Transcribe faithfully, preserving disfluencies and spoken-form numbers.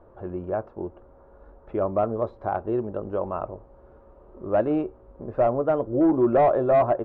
هویت بود. پیامبر می‌خواست تغییر میداد جامعه رو، ولی می‌فرمودن قولوا لا اله